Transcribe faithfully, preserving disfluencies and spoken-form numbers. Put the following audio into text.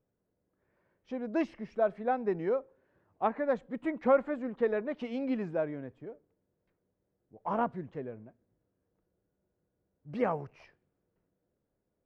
Şimdi dış güçler filan deniyor. Arkadaş bütün Körfez ülkelerine, ki İngilizler yönetiyor, bu Arap ülkelerine bir avuç